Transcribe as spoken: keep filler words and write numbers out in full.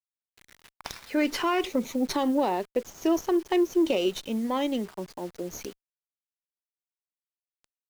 He retired from full-time work but still sometimes engaged in mining consultancy.